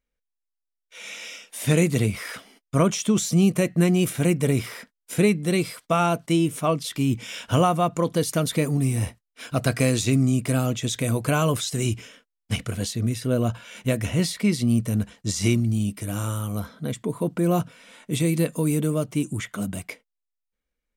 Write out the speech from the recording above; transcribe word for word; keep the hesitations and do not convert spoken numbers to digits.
Fridrich. Proč tu s ní teď není Fridrich? Fridrich pátý Falcký, hlava protestantské unie a také zimní král Českého království. Nejprve si myslela, jak hezky zní ten zimní král, než pochopila, že jde o jedovatý ušklebek.